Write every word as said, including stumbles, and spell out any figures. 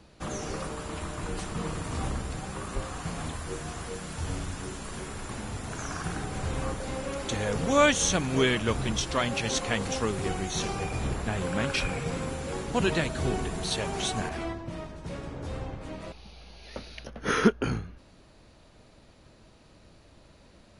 There were some weird-looking strangers came through here recently, now you mention it. What do they call themselves now?